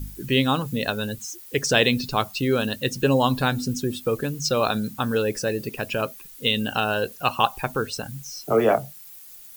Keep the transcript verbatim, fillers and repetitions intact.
being on with me, Evan. It's exciting to talk to you, and it's been a long time since we've spoken, so I'm I'm really excited to catch up in a, a hot pepper sense. Oh, yeah.